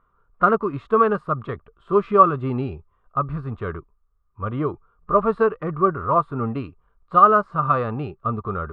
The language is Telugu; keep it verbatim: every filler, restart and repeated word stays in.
తనకు ఇష్టమైన సబ్జెక్ట్ సోషియాలజీని అభ్యసించాడు మరియు ప్రొఫెసర్ ఎడ్వర్డ్ రాస్ నుండి చాలా సహాయాన్ని అందుకున్నాడు.